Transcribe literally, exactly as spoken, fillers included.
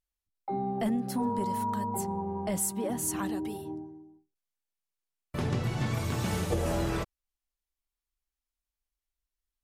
أنتم برفقة إس بي إس عربي.